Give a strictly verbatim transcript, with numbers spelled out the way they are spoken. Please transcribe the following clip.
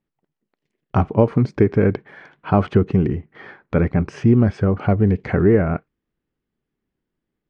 I've often stated, half-jokingly, that I can see myself having a career